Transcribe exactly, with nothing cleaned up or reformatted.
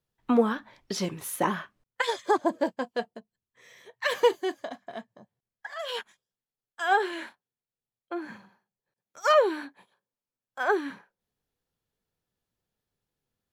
Moi, j'aime ça.